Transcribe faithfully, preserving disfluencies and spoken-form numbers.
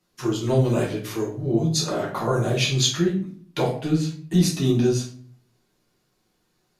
was nominated for awards are Coronation Street, Doctors, EastEnders,